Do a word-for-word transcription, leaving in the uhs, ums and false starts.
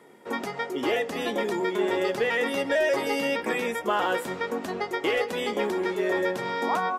Happy New Year, Merry Merry Christmas. Happy New Year.